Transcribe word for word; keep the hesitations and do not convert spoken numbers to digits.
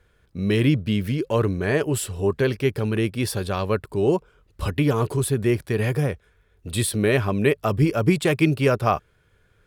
मेरी बीवी और मैं उस होटल के कमरे की सजावट को फटी आँखों से देखते रह गए जिसमें हमने अभी अभी चेक इन किया था।